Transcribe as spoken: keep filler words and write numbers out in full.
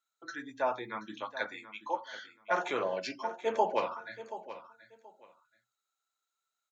accreditata in ambito accademico, archeologico e popolare.